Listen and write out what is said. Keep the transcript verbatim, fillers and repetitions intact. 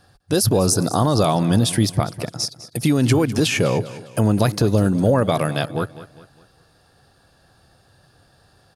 This was an Anazal Ministries podcast. If you enjoyed this show and would like to learn more about our network,